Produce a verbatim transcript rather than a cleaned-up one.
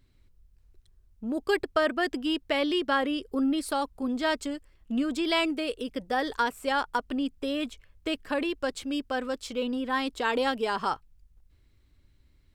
मुकट पर्बत गी पैह्‌ली बारी उन्नी सौ कुंजा च न्यूजीलैंड दे इक दल आसेआ अपनी तेज ते खड़ी पच्छमी पर्वतश्रेणी राहें चाढ़ेआ गेआ हा।